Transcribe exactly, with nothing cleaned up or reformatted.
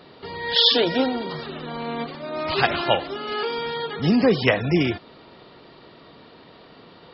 是鹰吗？太后，您的眼力